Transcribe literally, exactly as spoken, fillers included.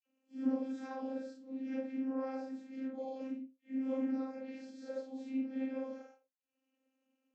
You know just how much you have humor into your body. You know you're not going to be a successful team, they know that.